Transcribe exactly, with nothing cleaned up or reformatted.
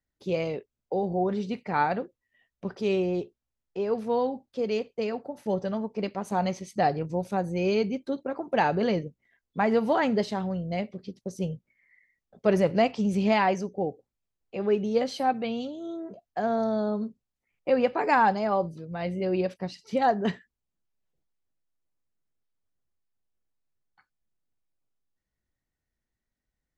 que é horrores de caro, porque eu vou querer ter o conforto, eu não vou querer passar a necessidade, eu vou fazer de tudo para comprar, beleza. Mas eu vou ainda achar ruim, né? Porque, tipo assim, por exemplo, né, quinze reais o coco. Eu iria achar bem. ahn, eu ia pagar, né? Óbvio, mas eu ia ficar chateada.